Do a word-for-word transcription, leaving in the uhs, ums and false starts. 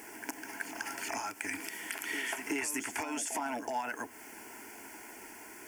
Okay. Is the proposed final audit